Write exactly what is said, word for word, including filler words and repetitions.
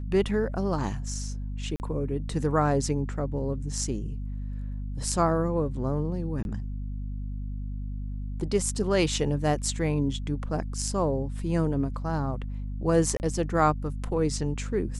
"Bitter alas," she quoted, "to the rising trouble of the sea, the sorrow of lonely women." The distillation of that strange duplex soul, Fiona Macleod, was as a drop of poisoned truth